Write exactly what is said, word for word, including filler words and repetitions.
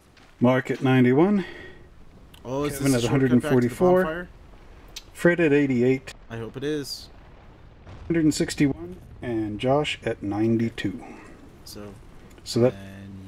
Mark at ninety-one. Oh, is Kevin this at one hundred forty-four. Fred at eighty-eight. I hope it is. one hundred sixty-one. And Josh at ninety-two. So, so that